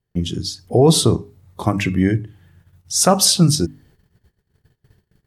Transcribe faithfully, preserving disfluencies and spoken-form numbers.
changes also contribute. Substances